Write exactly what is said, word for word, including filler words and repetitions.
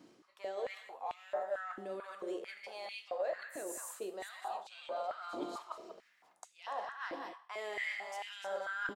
Gilly, who are notably Indian poets, who female. Yeah, and um,